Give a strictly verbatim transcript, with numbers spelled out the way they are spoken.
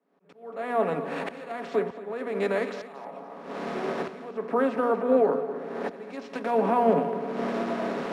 tore down, and he had actually been living in exile. He was a prisoner of war, and he gets to go home.